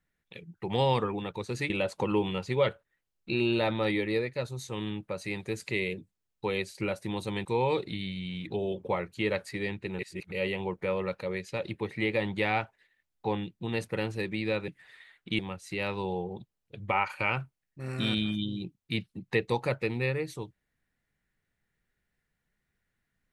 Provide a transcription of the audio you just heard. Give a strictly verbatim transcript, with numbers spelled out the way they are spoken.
eh, tumor o alguna cosa así, y las columnas igual. La mayoría de casos son pacientes que, pues, lastimosamente y o cualquier accidente en el que le hayan golpeado la cabeza y pues llegan ya con una esperanza de vida de, demasiado baja Mm, y, y te toca atender eso.